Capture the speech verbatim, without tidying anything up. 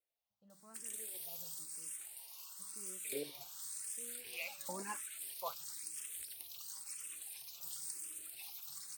Y lo puedo hacer desde casa, porque sí. Sí. Una cosa.